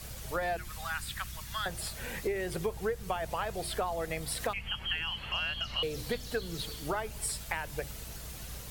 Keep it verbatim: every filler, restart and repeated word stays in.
read over the last couple of months is a book written by a Bible scholar named Scott, a victim's rights advocate.